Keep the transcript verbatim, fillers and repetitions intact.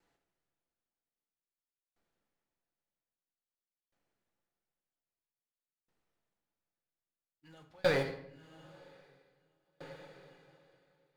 No puede.